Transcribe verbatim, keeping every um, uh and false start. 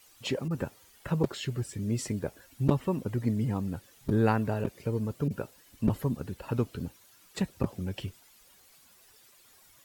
G ꯑꯃꯗ ꯊꯕꯛ ꯁꯨꯕ ꯁꯤꯟꯃꯤꯁꯤꯡꯗ ꯃꯐꯝ ꯑꯗꯨꯒꯤ ꯃꯤꯌꯥꯝꯅ ꯂꯥꯟꯗꯥꯔꯛꯂꯕ ꯃꯇꯨꯡꯗ ꯃꯐꯝ ꯑꯗꯨ ꯊꯥꯗꯣꯛꯇꯨꯅ ꯆꯠꯄ ꯍꯧꯅꯈꯤ꯫